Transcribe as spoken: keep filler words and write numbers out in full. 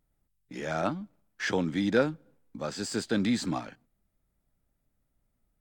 Ja? Schon wieder? Was ist es denn diesmal?